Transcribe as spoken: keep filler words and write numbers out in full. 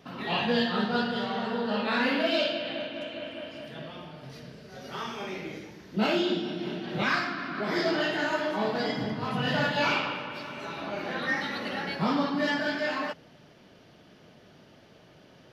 अपने अंदर की आवाज को करना है नहीं राग वही तो मैं कह रहा हूँ और कहीं फूटना पड़ेगा क्या हम अपने अंदर के